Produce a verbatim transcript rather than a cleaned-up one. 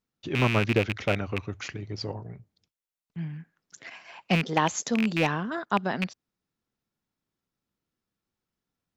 immer mal wieder für kleinere Rückschläge sorgen. Mhm. Entlastung ja, aber im